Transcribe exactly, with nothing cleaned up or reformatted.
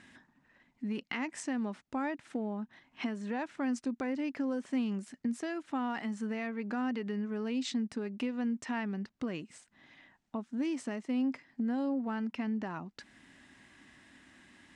The axiom of Part four has reference to particular things insofar as they are regarded in relation to a given time and place. Of this, I think, no one can doubt.